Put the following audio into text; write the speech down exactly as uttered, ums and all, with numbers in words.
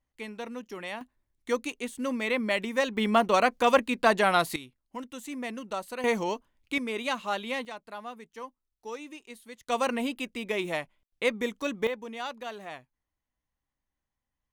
ਕੇਂਦਰ ਨੂੰ ਚੁਣਿਆ ਕਿਉਂਕਿ ਇਸ ਨੂੰ ਮੇਰੇ ਮੈਡੀਵੈਲ ਬੀਮਾ ਦੁਆਰਾ ਕਵਰ ਕੀਤਾ ਜਾਣਾ ਸੀ। ਹੁਣ ਤੁਸੀਂ ਮੈਨੂੰ ਦੱਸ ਰਹੇ ਹੋ ਕਿ ਮੇਰੀਆਂ ਹਾਲੀਆ ਯਾਤਰਾਵਾਂ ਵਿੱਚੋਂ ਕੋਈ ਵੀ ਇਸ ਵਿੱਚ ਕਵਰ ਨਹੀਂ ਕੀਤੀ ਗਈ ਹੈ। ਇਹ ਬਿਲਕੁਲ ਬੇਬੁਨਿਆਦ ਗੱਲ ਹੈ।